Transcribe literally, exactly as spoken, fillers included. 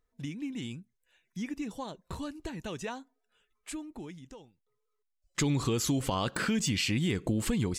零零零，一个电话宽带到家。中国移动。中核苏伐科技实业股份有限